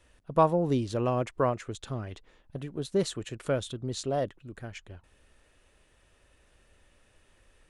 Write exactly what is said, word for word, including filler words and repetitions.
Above all these a large branch was tied, and it was this which had first had misled Lukashka.